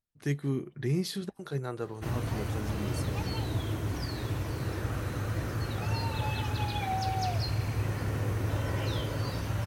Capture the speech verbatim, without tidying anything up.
ていく練習段階なんだろうなとも感じるんですよ。